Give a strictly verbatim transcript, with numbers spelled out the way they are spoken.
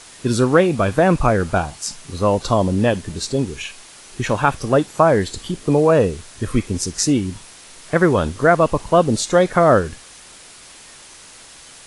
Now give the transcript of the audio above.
It is arrayed by vampire bats, was all Tom and Ned could distinguish. We shall have to light fires to keep them away, if we can succeed. Everyone, grab up a club and strike hard!